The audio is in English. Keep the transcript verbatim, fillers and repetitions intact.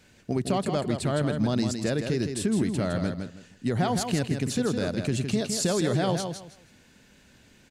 When we talk about retirement monies dedicated to retirement, your house can't be considered that because you can't sell your house